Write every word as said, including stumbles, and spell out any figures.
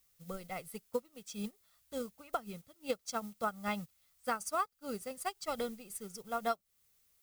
bởi đại dịch covid mười chín từ Quỹ Bảo hiểm Thất nghiệp trong toàn ngành, rà soát gửi danh sách cho đơn vị sử dụng lao động.